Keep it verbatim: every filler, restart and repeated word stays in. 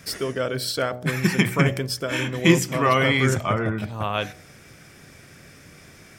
Still got his saplings and Frankenstein in the world. He's growing his own. God.